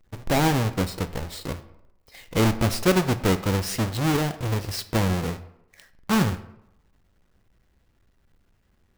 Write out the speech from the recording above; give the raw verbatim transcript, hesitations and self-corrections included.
buttare in questo posto. E il pastore di pecore si gira e le risponde: ah,